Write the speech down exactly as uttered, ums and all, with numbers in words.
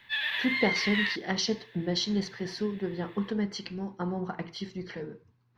Toute personne qui achète une machine Nespresso devient automatiquement un membre actif du club.